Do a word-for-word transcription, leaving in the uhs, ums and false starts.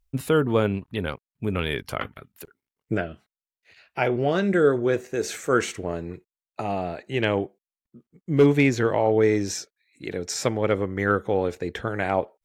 The third one, you know, we don't need to talk about the third. No. I wonder with this first one, uh, you know, movies are always, you know, it's somewhat of a miracle if they turn out